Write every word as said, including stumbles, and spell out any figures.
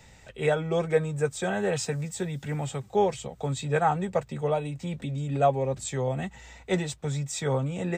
e all'organizzazione del servizio di primo soccorso, considerando i particolari tipi di lavorazione ed esposizioni e le